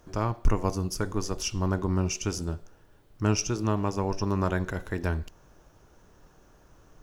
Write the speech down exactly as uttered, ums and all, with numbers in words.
Ta prowadzącego zatrzymanego mężczyznę. Mężczyzna ma założone na rękach kajdanki.